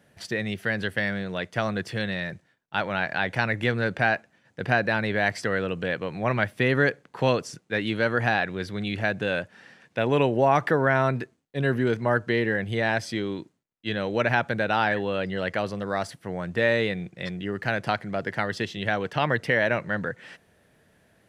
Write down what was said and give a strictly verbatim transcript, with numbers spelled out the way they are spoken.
to any friends or family, like tell them to tune in. I when I, I kind of give them the Pat the Pat Downey backstory a little bit. But one of my favorite quotes that you've ever had was when you had the that little walk around interview with Mark Bader, and he asked you, you know, what happened at Iowa, and you're like, I was on the roster for one day, and and you were kind of talking about the conversation you had with Tom or Terry, I don't remember.